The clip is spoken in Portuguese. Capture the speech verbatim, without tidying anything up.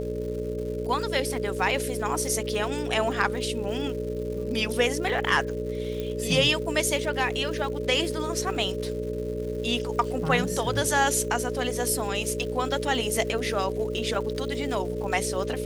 Quando veio o Stardew Valley, eu fiz, nossa, isso aqui é um, é um Harvest Moon mil vezes melhorado. Sim. E aí eu comecei a jogar, e eu jogo desde o lançamento. E acompanho nossa. todas as, as atualizações, e quando atualiza, eu jogo e jogo tudo de novo. Começa outra